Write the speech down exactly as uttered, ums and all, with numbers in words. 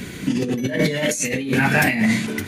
Judul belajar seri H K M.